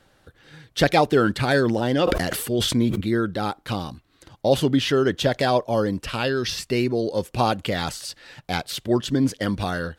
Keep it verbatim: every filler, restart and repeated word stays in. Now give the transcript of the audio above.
Check out their entire lineup at full sneak gear dot com. Also be sure to check out our entire stable of podcasts at sportsmans empire